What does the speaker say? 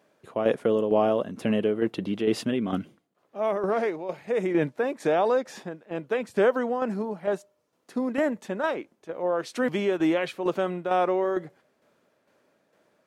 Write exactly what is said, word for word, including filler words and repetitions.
quiet for a little while and turn it over to D J Smitty-Mon. All right. Well, hey, and thanks, Alex, and, and thanks to everyone who has tuned in tonight to, or our stream via the Asheville F M dot org